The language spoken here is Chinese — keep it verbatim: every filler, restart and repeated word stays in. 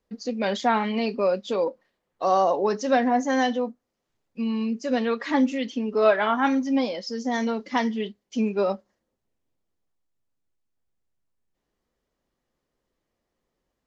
基本上那个就，呃，我基本上现在就，嗯，基本就看剧听歌，然后他们基本也是现在都看剧听歌。